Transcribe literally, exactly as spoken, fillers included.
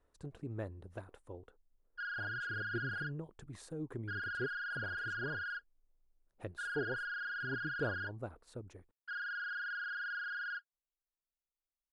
instantly mend that fault, and she had bidden him not to be so communicative about his wealth. Henceforth he would be dumb on that subject.